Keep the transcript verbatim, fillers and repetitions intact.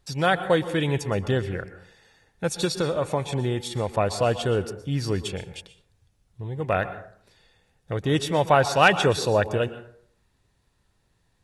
It's not quite fitting into my div here. That's just a, a function of the H T M L five slideshow that's easily changed. Let me go back. Now with the H T M L five slideshow selected, I